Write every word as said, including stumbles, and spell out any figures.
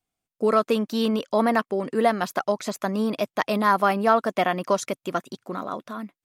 Kurotin kiinni omenapuun ylemmästä oksasta niin, että enää vain jalkateräni koskettivat ikkunalautaan.